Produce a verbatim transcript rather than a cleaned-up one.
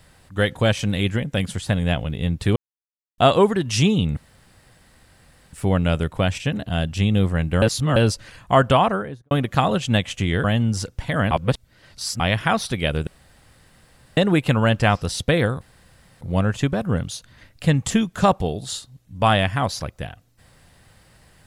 Great question, Adrian. Thanks for sending that one in to us. Uh, over to Jean for another question. Uh, Jean over in Durham says, our daughter is going to college next year. Friend's parents buy a house together. Then we can rent out the spare one or two bedrooms. Can two couples buy a house like that?